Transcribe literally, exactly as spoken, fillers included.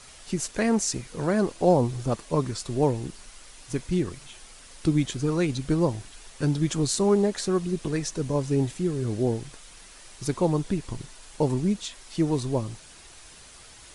His fancy ran on that august world, the peerage, to which the lady belonged, and which was so inexorably placed above the inferior world, the common people, of which he was one.